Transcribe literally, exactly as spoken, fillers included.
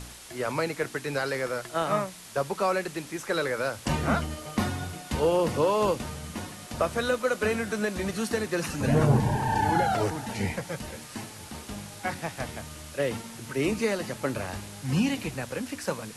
ఈ అమ్మాయిని ఇక్కడ పెట్టింది వాళ్ళే కదా, డబ్బు కావాలంటే దీన్ని తీసుకెళ్ళాలి కదా. ఓహో, బఫెల్లో కూడా బ్రెయిన్ ఉంటుందని నిన్ను చూస్తేనే తెలుస్తుంది. రే, ఇప్పుడు ఏం చేయాలో చెప్పండి రా. మీరే కిడ్నాపర్ అని ఫిక్స్ అవ్వాలి.